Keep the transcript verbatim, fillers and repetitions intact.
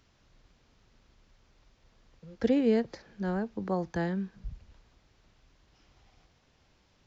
привет давай поболтаем